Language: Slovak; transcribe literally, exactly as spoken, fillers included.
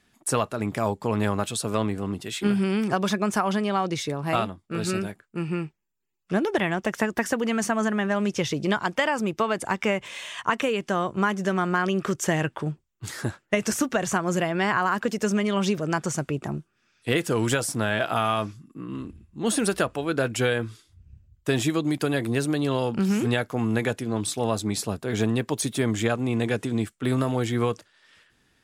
celá tá linka okolo neho, na čo sa veľmi, veľmi tešíme. Mm-hmm, lebo však on sa oženil a odišiel, hej? Áno, presne mm-hmm, tak. Mm-hmm. No dobre, no tak, tak, tak sa budeme samozrejme veľmi tešiť. No a teraz mi povedz, aké, aké je to mať doma malinkú dcérku. Je to super samozrejme, ale ako ti to zmenilo život, na to sa pýtam. Je to úžasné a musím zatiaľ povedať, že ten život mi to nejak nezmenilo mm-hmm. v nejakom negatívnom slova zmysle, takže nepociťujem žiadny negatívny vplyv na môj život.